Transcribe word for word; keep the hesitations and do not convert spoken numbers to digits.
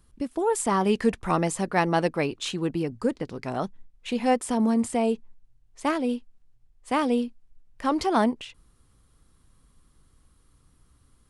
Before Sally could promise her grandmother Great she would be a good little girl, she heard someone say, "Sally, Sally, come to lunch."